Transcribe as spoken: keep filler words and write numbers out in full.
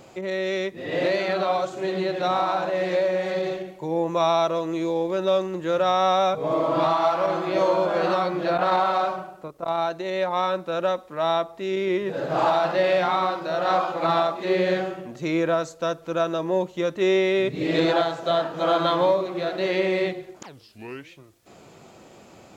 내여다스미니다레 Kumarang yovenang jara Kumarang yovenang jara Tata dehantara prapti Tata dehantara prapti Dhirastatra namuhyate Dhirastatra namuhyate Translation